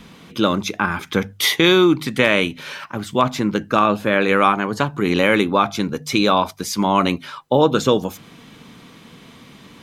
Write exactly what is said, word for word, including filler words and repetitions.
lunch after two today. I was watching the golf earlier on. I was up real early watching the tee off this morning. Oh, there's over